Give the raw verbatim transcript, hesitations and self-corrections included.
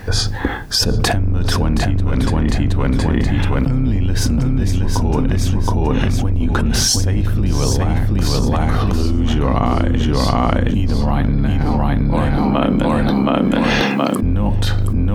September twentieth, twenty twenty. Only listen to this recording when you can safely relax, relax, close your eyes, your eyes, either right now, right now, or in a moment, or in a moment. Not, not.